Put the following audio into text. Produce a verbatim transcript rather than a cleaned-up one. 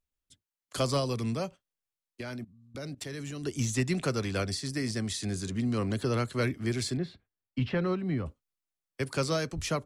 kazalarında, yani ben televizyonda izlediğim kadarıyla, hani siz de izlemişsinizdir, bilmiyorum ne kadar hak ver, verirsiniz. İçen ölmüyor. Hep kaza yapıp çarp,